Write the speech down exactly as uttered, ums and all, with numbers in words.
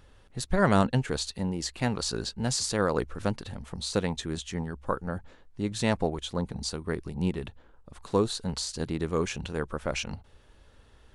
His paramount interest in these canvases necessarily prevented him from setting to his junior partner the example which Lincoln so greatly needed, of close and steady devotion to their profession.